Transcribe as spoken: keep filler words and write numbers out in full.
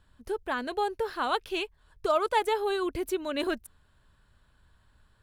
শুদ্ধ প্রাণবন্ত হাওয়া খেয়ে তরতাজা হয়ে উঠেছি মনে হচ্ছে।